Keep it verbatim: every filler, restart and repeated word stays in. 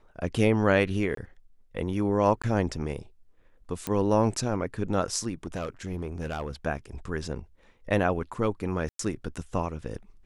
I came right here, and you were all kind to me. But for a long time I could not sleep without dreaming that I was back in prison, and I would croak in my sleep at the thought of it.